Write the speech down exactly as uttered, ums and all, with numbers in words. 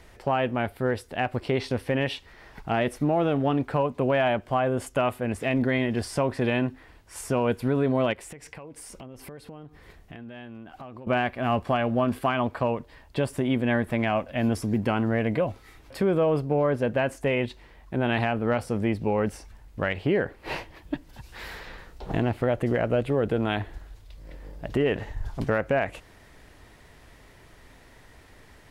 Applied my first application of finish. Uh, it's more than one coat the way I apply this stuff, and it's end grain, it just soaks it in. So it's really more like six coats on this first one, and then I'll go back and I'll apply one final coat just to even everything out, and this will be done, ready to go. Two of those boards at that stage, and then I have the rest of these boards right here. And I forgot to grab that drawer, didn't I? I did. I'll be right back.